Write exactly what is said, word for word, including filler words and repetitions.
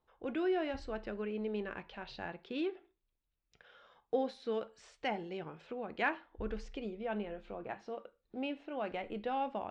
Och då gör jag så att jag går in i mina Akasha-arkiv. Och så ställer jag en fråga. Och då skriver jag ner en fråga. Så min fråga idag var